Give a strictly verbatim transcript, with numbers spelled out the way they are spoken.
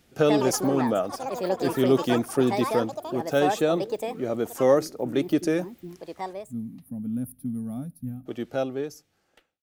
pelvis movement. If you look in three different rotation, you have a first obliquity. From the left to the right. Yeah. Put your pelvis.